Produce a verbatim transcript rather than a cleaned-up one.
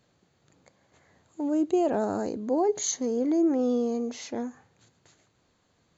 выбирай больше или меньше